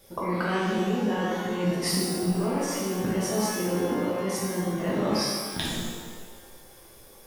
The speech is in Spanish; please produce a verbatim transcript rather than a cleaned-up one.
Con calidad de distribuidores y empresas de ordenadores noventa y dos.